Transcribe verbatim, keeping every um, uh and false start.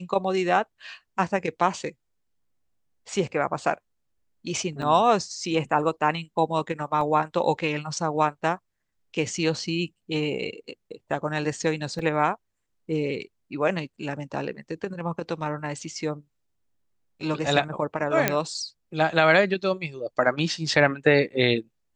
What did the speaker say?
incomodidad hasta que pase, si es que va a pasar. Y si Mm. no, si está algo tan incómodo que no me aguanto o que él no se aguanta, que sí o sí eh, está con el deseo y no se le va, eh, y bueno, y lamentablemente tendremos que tomar una decisión, lo que La- sea la- mejor para los bueno, dos. la, la verdad yo tengo mis dudas. Para mí, sinceramente, eh,